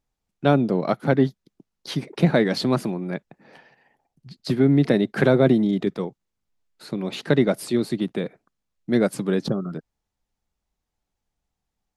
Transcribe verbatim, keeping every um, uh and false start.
ランド明るい気、気配がしますもんね。じ自分みたいに暗がりにいると、その光が強すぎて目が潰れちゃうので。